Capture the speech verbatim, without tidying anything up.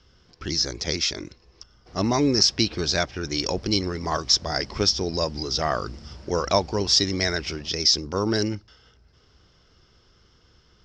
presentation. Among the speakers after the opening remarks by Crystal Love Lazard were Elk Grove City Manager Jason Berman,